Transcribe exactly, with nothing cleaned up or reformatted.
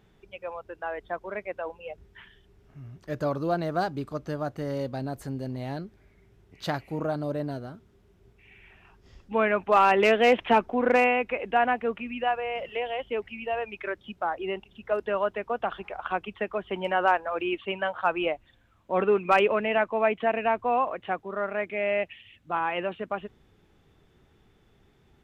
inek emoten dabe, txakurrek eta umien. Eta orduan eba, bikote bate banatzen denean, txakurra norena da? Bueno, pues legez, txakurrek danak eukibidabe, legez, eukibidabe mikrotxipa, identifikaute egoteko eta jakitzeko zeinena dan, hori zein dan jabie. Orduan, bai onerako, bai txarrerako, txakur horrek ba, edo se pase